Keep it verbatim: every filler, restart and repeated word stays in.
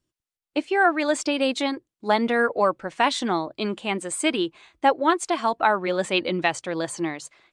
If you're a real estate agent, lender, or professional in Kansas City that wants to help our real estate investor listeners,